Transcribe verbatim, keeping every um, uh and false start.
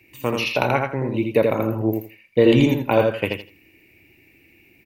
von Staaken liegt der Bahnhof Berlin-Albrecht.